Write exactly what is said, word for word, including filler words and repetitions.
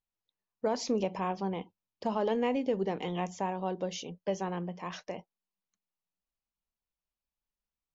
راست میگه پروانه، تا حالا ندیده بودم انقدر سرحال باشین بزنم به تخته.